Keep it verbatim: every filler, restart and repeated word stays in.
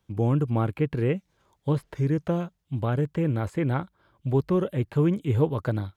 Bond market ᱨᱮ ᱚᱥᱛᱷᱤᱨᱚᱛᱟ ᱵᱟᱨᱮᱛᱮ ᱱᱟᱥᱮᱱᱟᱜ ᱵᱚᱛᱚᱨ ᱟᱹᱭᱠᱟᱹᱣᱤᱧ ᱮᱦᱚᱵ ᱟᱠᱟᱱᱟ ᱾